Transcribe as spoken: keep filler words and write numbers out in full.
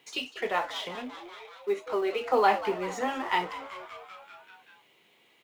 stick production with political activism and